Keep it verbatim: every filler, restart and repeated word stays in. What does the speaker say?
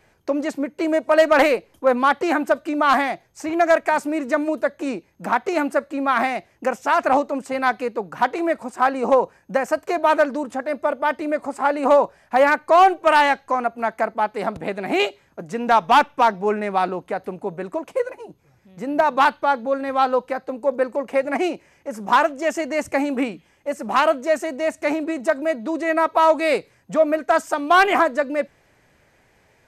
तुम जिस मिट्टी में पले बढ़े वह माटी हम सब की माँ है। श्रीनगर कश्मीर जम्मू तक की घाटी हम सब की माँ है। अगर साथ रहो तुम सेना के तो घाटी में खुशहाली हो। दहशत के बादल दूर छटे पर पार्टी में खुशहाली हो। है यहाँ कौन पराया कौन अपना, कर पाते हम भेद नहीं। और जिंदाबाद पाक बोलने वालों क्या तुमको बिल्कुल खेद नहीं। जिंदाबाद पाक बोलने वालों क्या तुमको बिल्कुल खेद नहीं। इस भारत जैसे देश कहीं भी इस भारत जैसे देश कहीं भी जग में दूजे ना पाओगे। जो मिलता सम्मान यहाँ जग में